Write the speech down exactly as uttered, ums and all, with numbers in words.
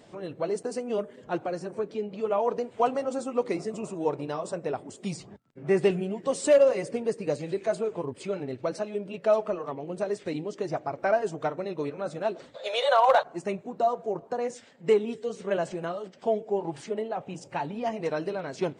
en el cual este señor, al parecer, fue quien dio la orden, o al menos eso es lo que dicen sus subordinados ante la justicia. Desde el minuto cero de esta investigación del caso de corrupción, en el cual salió implicado Carlos Ramón González, pedimos que se apartara de su cargo en el gobierno nacional. Y miren ahora, está imputado por tres delitos relacionados con corrupción en la Fiscalía General de la Nación.